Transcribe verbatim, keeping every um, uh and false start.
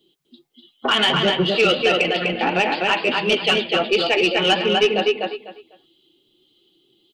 En execució d'aquests encàrrecs, aquests mitjans propis segueixen les indicacions